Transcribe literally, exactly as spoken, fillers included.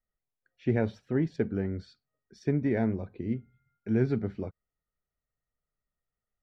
She has three siblings: Cindy Ann Lucky, Elizabeth Lucky,